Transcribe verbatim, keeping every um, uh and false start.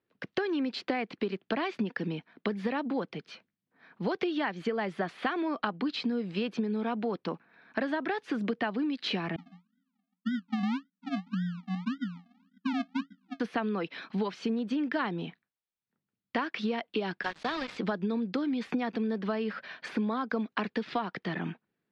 Кто не мечтает перед праздниками подзаработать? Вот и я взялась за самую обычную ведьмину работу — разобраться с бытовыми чарами. Со мной вовсе не деньгами. Так я и оказалась в одном доме, снятом на двоих, с магом-артефактором.